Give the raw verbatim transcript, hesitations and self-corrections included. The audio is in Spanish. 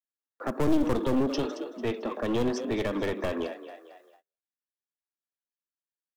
Japón importó muchos de estos cañones de Gran Bretaña.